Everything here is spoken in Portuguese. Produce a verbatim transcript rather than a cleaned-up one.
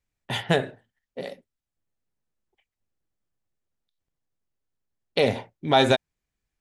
É, é, mas